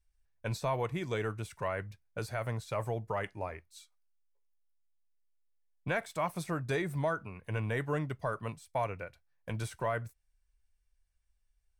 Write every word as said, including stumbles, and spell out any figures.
and saw what he later described as having several bright lights. Next, Officer Dave Martin in a neighboring department spotted it and described